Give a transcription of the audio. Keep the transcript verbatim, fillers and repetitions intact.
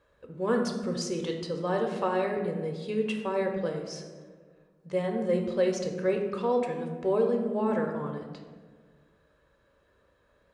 once proceeded to light a fire in the huge fireplace. Then they placed a great cauldron of boiling water on it.